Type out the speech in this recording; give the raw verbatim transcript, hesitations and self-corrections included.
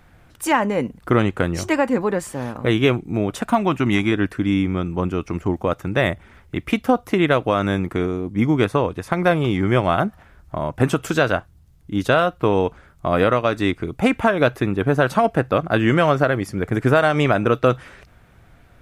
지 않은 그러니까요. 시대가 돼버렸어요. 그러니까 이게 뭐 책 한 권 좀 얘기를 드리면 먼저 좀 좋을 것 같은데 이 피터 틸이라고 하는 그 미국에서 이제 상당히 유명한 어, 벤처 투자자이자 또 어, 여러 가지 그 페이팔 같은 이제 회사를 창업했던 아주 유명한 사람이 있습니다. 근데 그 사람이 만들었던